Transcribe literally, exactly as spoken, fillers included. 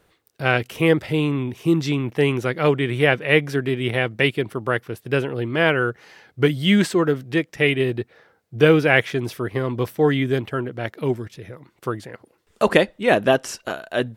uh, campaign hinging things like, oh, did he have eggs or did he have bacon for breakfast? It doesn't really matter. But you sort of dictated those actions for him before you then turned it back over to him, for example. Okay, yeah, that's a,